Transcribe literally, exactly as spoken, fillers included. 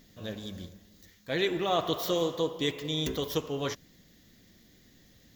nelíbí. Každý udělá to, co to pěkný, to, co považuje